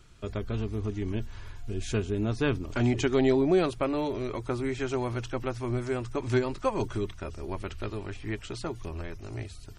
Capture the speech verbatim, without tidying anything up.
Taka, że wychodzimy szerzej na zewnątrz. A niczego nie ujmując panu, okazuje się, że ławeczka Platformy wyjątkowo, wyjątkowo krótka. Ta ławeczka to właściwie krzesełko na jedno miejsce.